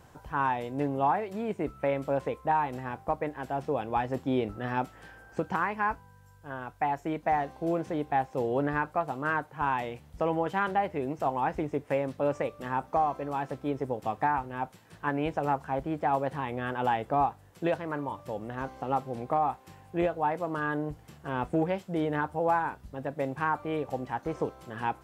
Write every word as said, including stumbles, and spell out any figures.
ถ่ายหนึ่งร้อยยี่สิบเฟรม per sec ได้นะครับก็เป็นอัตราส่วน widescreen นะครับสุดท้ายครับแปดสี่แปดคูณสี่แปดศูนย์นะครับก็สามารถถ่าย slow motion ได้ถึงสองร้อยสี่สิบเฟรม per sec นะครับก็เป็น widescreen สิบหกต่อเก้านะครับอันนี้สำหรับใครที่จะเอาไปถ่ายงานอะไรก็เลือกให้มันเหมาะสมนะครับสำหรับผมก็เลือกไว้ประมาณ Full เอช ดี นะครับเพราะว่ามันจะเป็นภาพที่คมชัดที่สุดนะครับ